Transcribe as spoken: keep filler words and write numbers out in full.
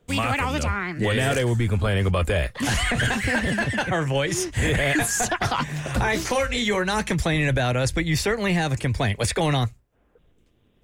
We do it all the time. Well, yeah. Now they will be complaining about that. Our voice? Yeah. Stop. All right, Courtney, you're not complaining about us, but you certainly have a complaint. What's going on?